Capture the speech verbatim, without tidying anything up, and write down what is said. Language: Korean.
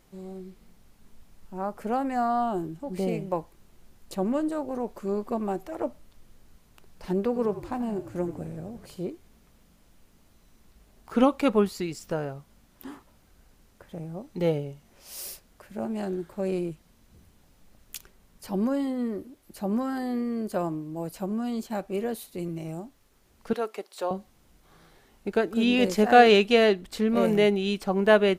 음. 아, 그러면 혹시 네. 뭐 전문적으로 그것만 따로 단독으로 파는 그런 거예요, 혹시? 그렇게 볼 수 있어요. 그래요? 네. 그러면 거의 전문, 전문점, 뭐 전문샵 이럴 수도 있네요. 그렇겠죠. 그러니까 이 근데 제가 사이, 얘기할 질문 예, 낸 이 정답에